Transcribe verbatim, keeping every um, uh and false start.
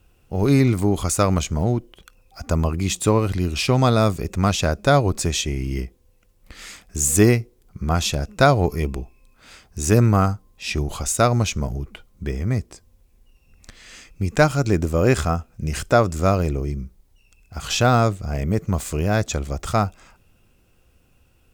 הואיל והוא חסר משמעות, אתה מרגיש צורך לרשום עליו את מה שאתה רוצה שיהיה. זה מה שאתה רואה בו. זה מה שהוא חסר משמעות באמת. מתחת לדבריך נכתב דבר אלוהים. עכשיו האמת מפריעה את שלוותך,